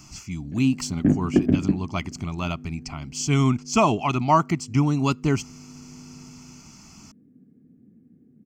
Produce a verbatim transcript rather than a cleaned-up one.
few weeks, and of course, it doesn't look like it's going to let up anytime soon. So, are the markets doing what they're